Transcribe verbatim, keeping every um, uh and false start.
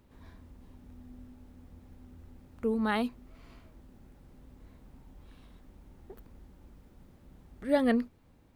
รู้ไหมเรื่องนั้น